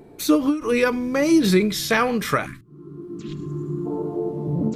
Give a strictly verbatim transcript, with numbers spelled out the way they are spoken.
absolutely amazing soundtrack.